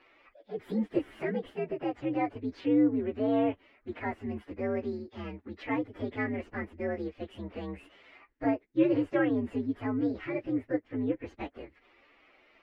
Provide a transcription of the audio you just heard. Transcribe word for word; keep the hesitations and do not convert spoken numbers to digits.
It seems to some extent that that turned out to be true. We were there, we caused some instability, and we tried to take on the responsibility of fixing things. But you're the historian, so you tell me, how do things look from your perspective?